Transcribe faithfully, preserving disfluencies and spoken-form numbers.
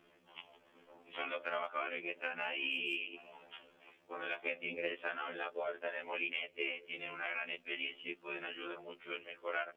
Son los trabajadores que están ahí. Cuando la gente ingresa, ¿no?, en la puerta del molinete, tienen una gran experiencia y pueden ayudar mucho en mejorar